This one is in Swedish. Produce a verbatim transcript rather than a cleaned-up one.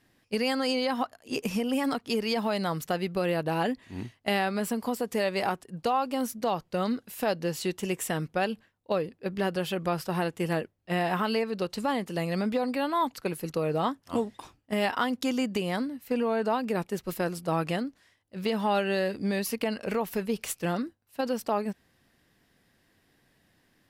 Irene och Irja, Helene och Irja har ju namnsdag, vi börjar där. Mm. Eh, men sen konstaterar vi att dagens datum föddes ju till exempel, oj, jag bläddrar så det bara står här till här. Eh, han lever då tyvärr inte längre, men Björn Granat skulle fyllt år idag. Oh. Eh, Anke Lidén fyller år idag, grattis på födelsedagen. Vi har eh, musikern Roffe Wikström, födelsedagen.